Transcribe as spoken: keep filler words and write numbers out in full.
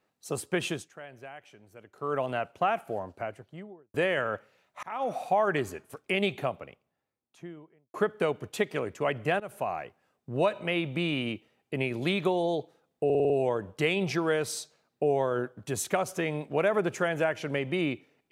suspicious transactions that occurred on that platform. Patrick, you were there. How hard is it for any company to, in crypto particularly, to identify what may be an illegal or dangerous or disgusting, whatever the transaction may be,